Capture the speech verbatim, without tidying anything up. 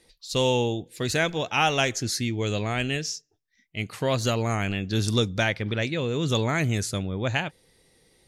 So, for example, I like to see where the line is and cross that line and just look back and be like, yo, there was a line here somewhere. What happened?